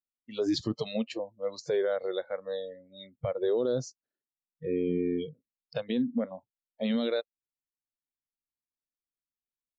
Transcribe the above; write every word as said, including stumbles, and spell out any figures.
y los disfruto mucho. Me gusta ir a relajarme un par de horas. Eh, también, bueno, a mí me agrada.